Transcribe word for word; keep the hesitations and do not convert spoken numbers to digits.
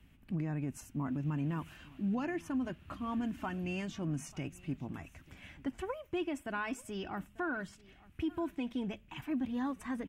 We got to get smart with money. Now, what are some of the common financial mistakes people make? The three biggest that I see are, first, people thinking that everybody else has it